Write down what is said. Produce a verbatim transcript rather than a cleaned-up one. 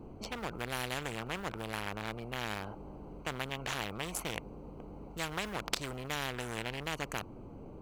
ใช่หมดเวลาแล้วหรือยังไม่หมดเวลานะครับนิน่าแต่มันยังถ่ายไม่เสร็จยังไม่หมดคิวนิน่าเลยแล้วนิน่าจะกลับ